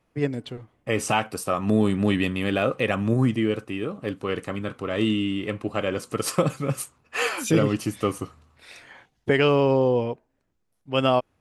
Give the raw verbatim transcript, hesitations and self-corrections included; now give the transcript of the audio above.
Bien hecho. Exacto, estaba muy, muy bien nivelado. Era muy divertido el poder caminar por ahí y empujar a las personas. Era Sí, muy chistoso. pero bueno.